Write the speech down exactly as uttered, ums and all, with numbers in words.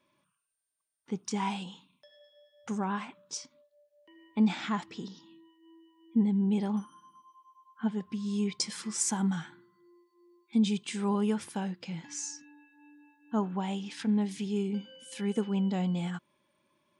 the day bright and happy in the middle of a beautiful summer, and you draw your focus away from the view through the window now